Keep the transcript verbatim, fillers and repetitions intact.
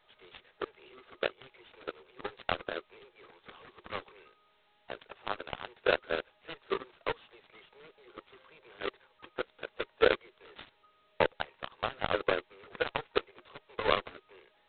Wichtig, dass Sie Hilfe bei jeglichen Renovierungsarbeiten in Ihrem Zuhause brauchen. Als erfahrener Handwerker zählt für uns ausschließlich nur Ihre Zufriedenheit und das perfekte Ergebnis. Ob einfach Malerarbeiten oder aufwendige Trockenbauarbeiten,